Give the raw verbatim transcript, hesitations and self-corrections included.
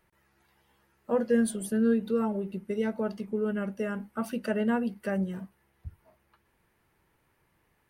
Aurten zuzendu ditudan Wikipediako artikuluen artean, Afrikarena bikaina.